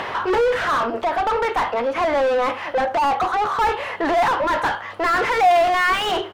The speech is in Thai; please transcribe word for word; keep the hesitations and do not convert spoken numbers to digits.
ไม่ขำแกก็ต้องไปจัดงานที่ทะเลไงแล้วแกก็ค่อยๆเลื้อยออกมาจากน้ำทะเลไง